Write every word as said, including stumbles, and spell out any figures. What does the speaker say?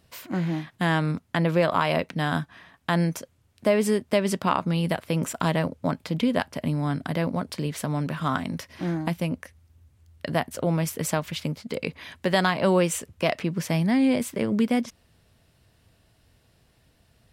mm-hmm. um, and a real eye-opener. And there is a there is a part of me that thinks I don't want to do that to anyone. I don't want to leave someone behind. Mm. I think that's almost a selfish thing to do. But then I always get people saying, no, it's, it will be there to